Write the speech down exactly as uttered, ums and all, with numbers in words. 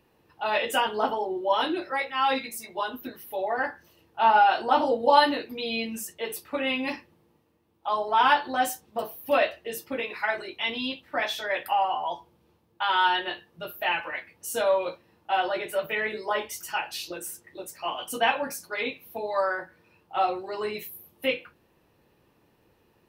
Uh, it's on level one right now. You can see one through four. Uh, level one means it's putting a lot less, the foot is putting hardly any pressure at all on the fabric. So uh, like it's a very light touch, let's, let's call it. So that works great for a really thick